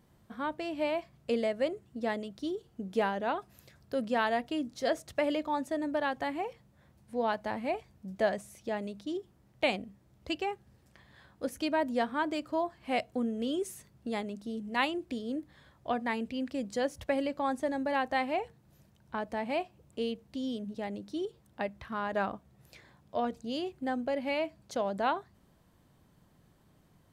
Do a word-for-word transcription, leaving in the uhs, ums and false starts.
यहाँ पे है इलेवन यानी कि ग्यारह, तो ग्यारह के जस्ट पहले कौन सा नंबर आता है, वो आता है दस यानी कि टेन, ठीक है। उसके बाद यहाँ देखो है उन्नीस यानी कि नाइनटीन, और नाइनटीन के जस्ट पहले कौन सा नंबर आता है, आता है एटीन यानी कि अठारह, और ये नंबर है चौदह